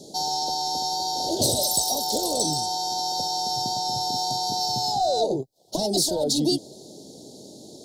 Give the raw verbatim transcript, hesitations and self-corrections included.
I'll kill him. Oh! Hi, Mister R G B.